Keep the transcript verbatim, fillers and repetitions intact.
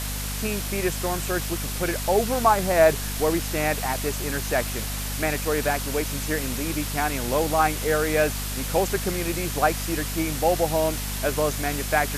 fifteen feet of storm surge, which will put it over my head where we stand at this intersection. Mandatory evacuations here in Levy County in low-lying areas, in coastal communities like Cedar Key, mobile homes, as well as manufactured